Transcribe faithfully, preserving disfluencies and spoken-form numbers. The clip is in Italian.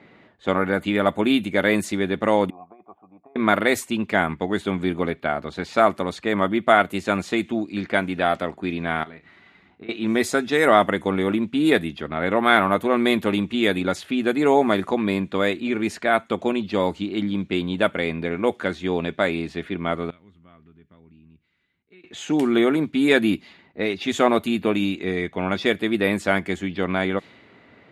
sono relativi alla politica. Renzi vede Prodi un veto su di te, ma resti in campo, questo è un virgolettato, se salta lo schema bipartisan sei tu il candidato al Quirinale. E il Messaggero apre con le Olimpiadi, giornale romano, naturalmente Olimpiadi, la sfida di Roma, il commento è il riscatto con i giochi e gli impegni da prendere, l'occasione paese, firmato da Osvaldo De Paolini. E sulle Olimpiadi eh, ci sono titoli eh, con una certa evidenza anche sui giornali locali.